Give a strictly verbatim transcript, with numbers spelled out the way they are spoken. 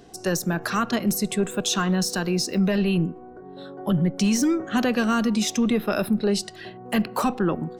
das Mercator Institute for China Studies in Berlin. Und mit diesem hat er gerade die Studie veröffentlicht, Entkopplung,